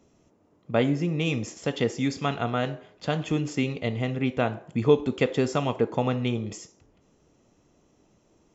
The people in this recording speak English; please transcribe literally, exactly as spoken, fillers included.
By using Names such as Yusman Aman, Chan Chun Sing and Henry Tan, we hope to capture Some of The Common Names